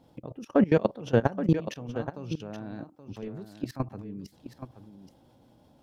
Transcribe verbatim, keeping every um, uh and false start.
Otóż chodzi o to, że radni liczą na to, że wojewódzki sąd administracyjny